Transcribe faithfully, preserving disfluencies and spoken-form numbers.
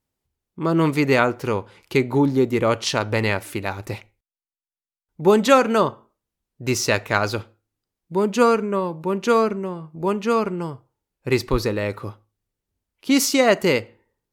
ma non vide altro che guglie di roccia bene affilate. «Buongiorno!» disse a caso. «Buongiorno, buongiorno, buongiorno», rispose l'eco. «Chi siete?»